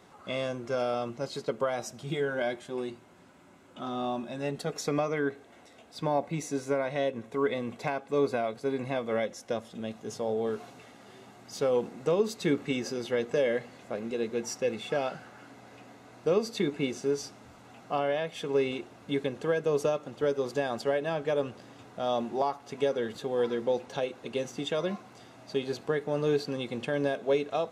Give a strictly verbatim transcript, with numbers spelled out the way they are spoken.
and um, that's just a brass gear actually. Um, and then took some other small pieces that I had and, th and tapped those out because I didn't have the right stuff to make this all work. So those two pieces right there, if I can get a good steady shot, those two pieces are actually, you can thread those up and thread those down. So right now I've got them um, locked together to where they're both tight against each other. So you just break one loose and then you can turn that weight up